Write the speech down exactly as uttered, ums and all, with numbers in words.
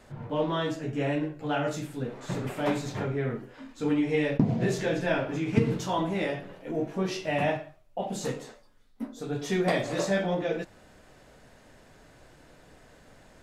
Bottom lines, again, polarity flips, so the phase is coherent. So when you hear this goes down, as you hit the tom here, it will push air opposite. So the two heads, this head won't go,